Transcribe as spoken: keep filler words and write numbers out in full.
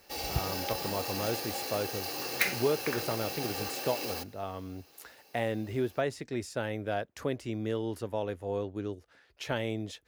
Um, Doctor Michael Mosley spoke of work that was done, I think it was in Scotland, um, and he was basically saying that twenty mils of olive oil will change